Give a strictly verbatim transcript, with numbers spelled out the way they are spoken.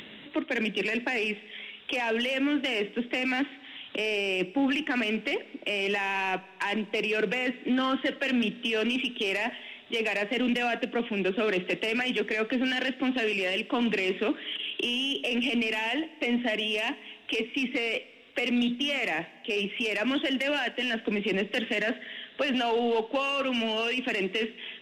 por permitirle al país que hablemos de estos temas eh, públicamente. Eh, la anterior vez no se permitió ni siquiera llegar a hacer un debate profundo sobre este tema, y yo creo que es una responsabilidad del Congreso, y en general pensaría que si se permitiera que hiciéramos el debate en las comisiones terceras, pues no hubo quórum, hubo diferentes